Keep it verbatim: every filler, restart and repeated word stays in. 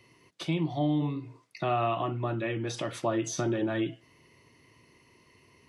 Came home uh, on Monday, missed our flight Sunday night.